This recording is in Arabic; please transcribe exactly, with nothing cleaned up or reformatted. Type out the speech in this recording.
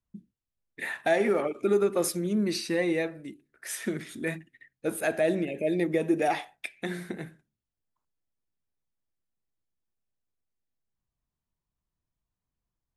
ايوه قلت له ده تصميم مش شاي يا ابني، اقسم بالله. بس قتلني قتلني بجد ضحك.